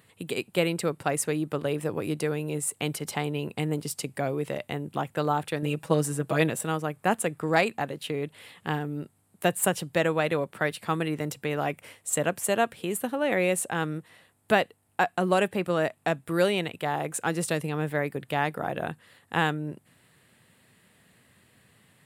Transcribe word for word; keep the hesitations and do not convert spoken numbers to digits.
get, getting to a place where you believe that what you're doing is entertaining and then just to go with it and like the laughter and the applause is a bonus. And I was like, that's a great attitude. Um, that's such a better way to approach comedy than to be like, set up, set up, here's the hilarious. Um, but a, a lot of people are, are brilliant at gags. I just don't think I'm a very good gag writer. Um